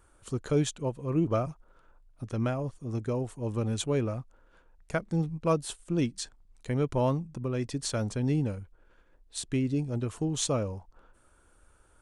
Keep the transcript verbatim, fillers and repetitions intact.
off the coast of Aruba, at the mouth of the Gulf of Venezuela, Captain Blood's fleet came upon the belated Santo Nino, speeding under full sail.